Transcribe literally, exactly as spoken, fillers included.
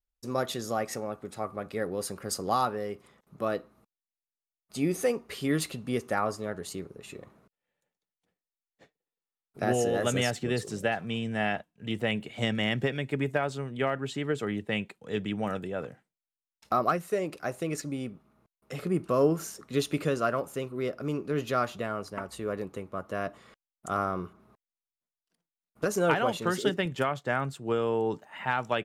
as much as like someone like we're talking about Garrett Wilson, Chris Olave, but do you think Pierce could be a thousand-yard receiver this year? That's well, a, that's, let me ask you this. Does that mean that, do you think him and Pittman could be one thousand-yard receivers, or you think it'd be one or the other? Um, I think I think it's going to be, it could be both, just because I don't think we, I mean, there's Josh Downs now, too. I didn't think about that. Um, that's another I question. I don't personally is, think Josh Downs will have, like,